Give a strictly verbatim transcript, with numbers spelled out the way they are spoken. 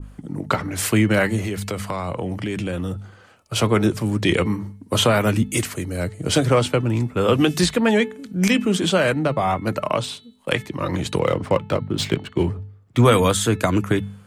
nogle gamle frimærkehæfter fra onkel et eller andet, og så går jeg ned for at vurdere dem, og så er der lige et frimærke, og så kan det også være med en ene plade. Men det skal man jo ikke, lige pludselig så er den der bare, men der er også rigtig mange historier om folk, der er blevet slemt skuffet. Du er jo også uh, gammel crate